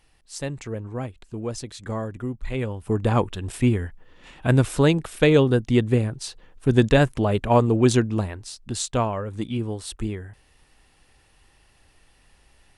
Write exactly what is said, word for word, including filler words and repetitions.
Centre and right the Wessex Guard grew pale for doubt and fear, and the flank failed at the advance, for the death-light on the wizard lance, the star of the evil spear.